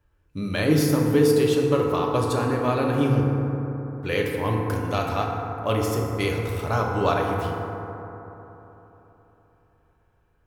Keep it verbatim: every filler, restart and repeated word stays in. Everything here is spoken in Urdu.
میں اس سب وے اسٹیشن پر واپس جانے والا نہیں ہوں۔ پلیٹ فارم گندا تھا اور اس سے بے حد خراب بو آ رہی تھی۔